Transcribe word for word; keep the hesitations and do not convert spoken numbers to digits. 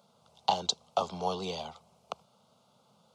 and of Molière.